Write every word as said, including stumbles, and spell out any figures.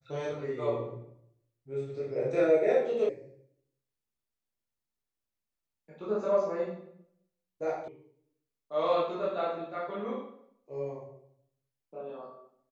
تخيل بالظبط. بيظبط البناء. انت جايب توتال إيه؟ التوتال سبعة وسبعين. لا. اه التوتال بتاعت البتاع كله. اه. ثانية واحدة.